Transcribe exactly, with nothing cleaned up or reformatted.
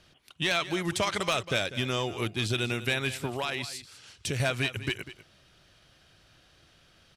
Yeah, yeah we, we were talking about, about that. that. You know, is it an advantage for Rice to have it?